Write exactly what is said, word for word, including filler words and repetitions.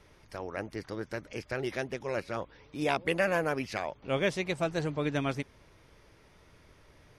Restaurantes, todo está, está en Alicante colapsado y apenas han avisado. Lo que sí que falta es un poquito más de